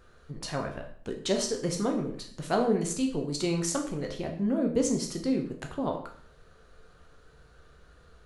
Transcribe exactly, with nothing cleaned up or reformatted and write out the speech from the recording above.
however, but just at this moment the fellow in the steeple was doing something that he had no business to do with the clock.